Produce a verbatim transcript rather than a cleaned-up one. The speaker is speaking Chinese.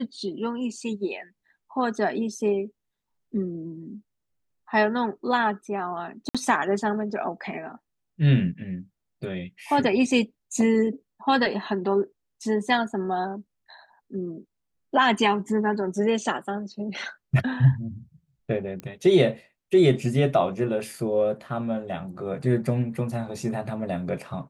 是只用一些盐或者一些嗯，还有那种辣椒啊，就撒在上面就 OK 了。嗯嗯，对，或者是，一些汁，或者很多汁，像什么嗯辣椒汁那种，直接撒上去。对对对，这也这也直接导致了说他们两个就是中中餐和西餐，他们两个尝